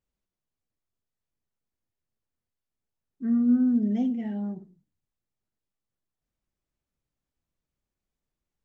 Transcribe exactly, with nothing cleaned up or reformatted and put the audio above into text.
Hum, legal.